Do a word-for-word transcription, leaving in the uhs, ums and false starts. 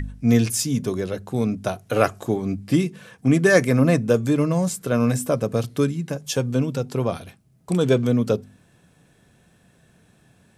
nel sito che racconta racconti, un'idea che non è davvero nostra, non è stata partorita, ci è venuta a trovare. Come vi è venuta?